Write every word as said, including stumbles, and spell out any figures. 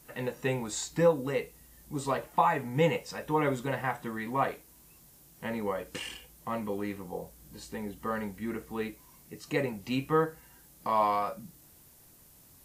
and the thing was still lit. It was like five minutes. I thought I was going to have to relight. Anyway, pff, unbelievable. This thing is burning beautifully. It's getting deeper. Uh,